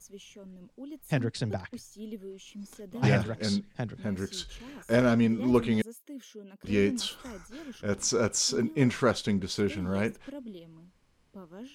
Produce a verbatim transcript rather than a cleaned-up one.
Hendrickson back. Yeah, and Hendricks. Hendricks. And I mean, looking at Yates, that's, that's an interesting decision, right?